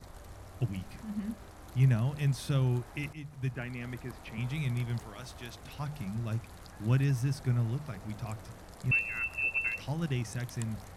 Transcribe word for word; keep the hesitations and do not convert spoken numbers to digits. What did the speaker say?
a week. Mm-hmm. You know, and so it, it, the dynamic is changing, and even for us just talking, like, what is this going to look like? We talked, you know, holiday sex, and